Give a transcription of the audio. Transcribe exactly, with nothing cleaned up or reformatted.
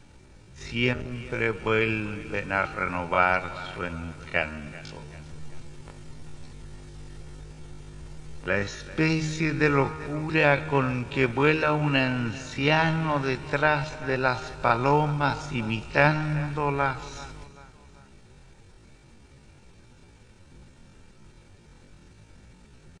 siempre vuelven a renovar su encanto. La especie de locura con que vuela un anciano detrás de las palomas imitándolas,